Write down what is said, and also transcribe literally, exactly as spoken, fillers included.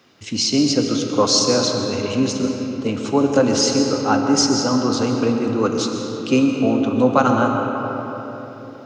A eficiência dos processos de registro tem fortalecido a decisão dos empreendedores que encontro no Paraná